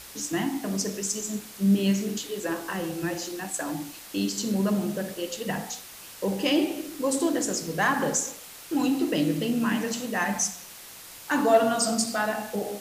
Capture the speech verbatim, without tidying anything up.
né? Então, você precisa mesmo utilizar a imaginação e estimula muito a criatividade. Ok? Gostou dessas rodadas? Muito bem, eu tenho mais atividades. Agora nós vamos para o